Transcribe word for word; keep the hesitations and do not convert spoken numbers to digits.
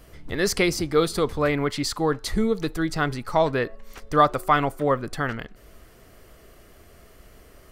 In this case, he goes to a play in which he scored two of the three times he called it throughout the final four of the tournament.